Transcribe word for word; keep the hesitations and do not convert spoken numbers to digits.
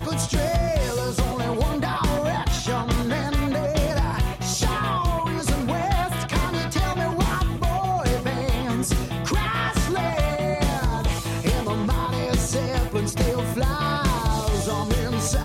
Foot's trail is only one direction, and it sure isn't west. Can you tell me what boy bands crash-led in the mighty Zeppelin still flies on inside?